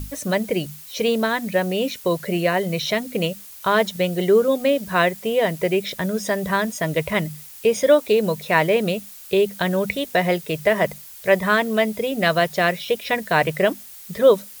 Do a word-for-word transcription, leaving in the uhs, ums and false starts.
मंत्री श्रीमान रमेश पोखरियाल निशंक ने आज बेंगलुरु में भारतीय अंतरिक्ष अनुसंधान संगठन इसरो के मुख्यालय में एक अनूठी पहल के तहत प्रधानमंत्री नवाचार शिक्षण कार्यक्रम ध्रुव